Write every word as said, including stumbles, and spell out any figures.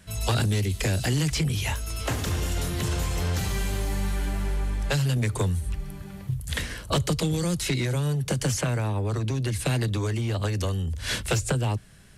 وأمريكا اللاتينية. أهلا بكم. التطورات في إيران تتسارع وردود الفعل الدولية أيضا، فاستدعت